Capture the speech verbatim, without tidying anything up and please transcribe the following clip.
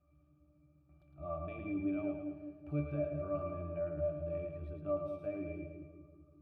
Uh, maybe we don't put that drum in there that day because it doesn't stay